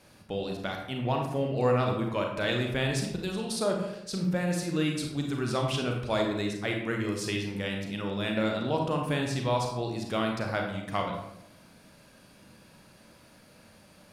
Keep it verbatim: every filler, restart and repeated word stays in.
Ball is back in one form or another. We've got daily fantasy, but there's also some fantasy leagues with the resumption of play with these eight regular season games in Orlando, and Locked On Fantasy Basketball is going to have you covered.